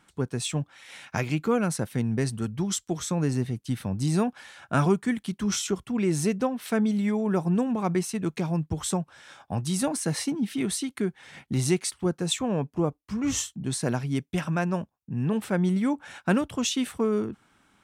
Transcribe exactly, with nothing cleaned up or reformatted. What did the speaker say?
exploitations agricoles, hein, ça fait une baisse de douze pour cent des effectifs en dix ans. Un recul qui touche surtout les aidants familiaux. Leur nombre a baissé de quarante pour cent en dix ans. Ça signifie aussi que les exploitations emploient plus de salariés permanents non familiaux. Un autre chiffre